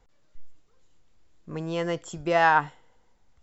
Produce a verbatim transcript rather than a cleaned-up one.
мне на тебя